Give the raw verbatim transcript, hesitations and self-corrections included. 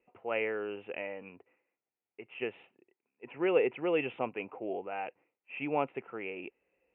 players, and it's just it's really it's really just something cool that she wants to create.